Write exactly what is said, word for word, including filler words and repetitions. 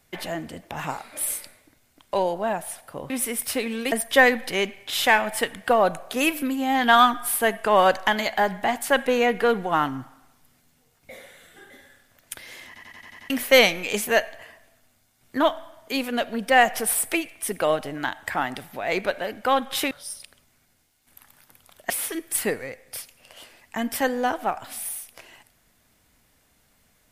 gendered, perhaps. Or worse, of course, chooses to, as Job did, shout at God, give me an answer, God, and it had better be a good one. The thing is that not even that we dare to speak to God in that kind of way, but that God chooses to listen to it and to love us.